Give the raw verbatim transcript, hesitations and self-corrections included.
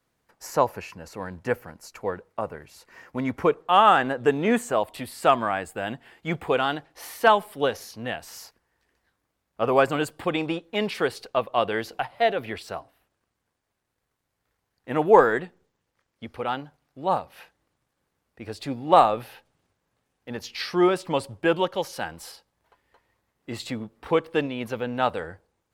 selfishness or indifference toward others. When you put on the new self, to summarize then, you put on selflessness, otherwise known as putting the interest of others ahead of yourself. In a word, you put on love, because to love, in its truest, most biblical sense, is to put the needs of another